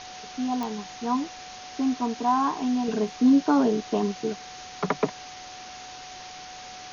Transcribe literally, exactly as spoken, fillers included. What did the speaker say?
decía la nación, se encontraba en el recinto del templo.